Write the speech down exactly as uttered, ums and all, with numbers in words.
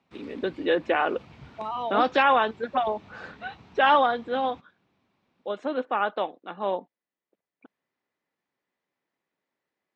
里面就直接加了。然后加完之后，加完之后，我车子发动，然后